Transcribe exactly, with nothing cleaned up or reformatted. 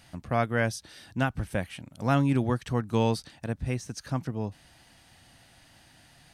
on progress, not perfection, allowing you to work toward goals at a pace that's comfortable